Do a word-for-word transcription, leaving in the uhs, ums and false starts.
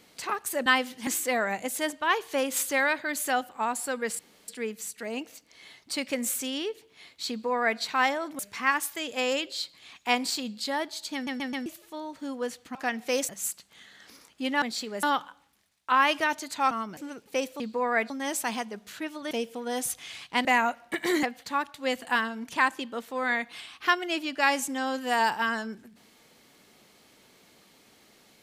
talks about Sarah. It says, by faith, Sarah herself also received strength to conceive. She bore a child, was past the age, and she judged him faithful who was unfaithful. You know, when she was, oh, I got to talk um, faithful. She bore a faithfulness. I had the privilege of faithfulness. And about, I've talked with um, Kathy before. How many of you guys know the um,